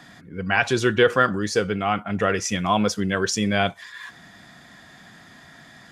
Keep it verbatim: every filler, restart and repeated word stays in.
The matches are different. Rusev and Andrade Cien Almas, we've never seen that.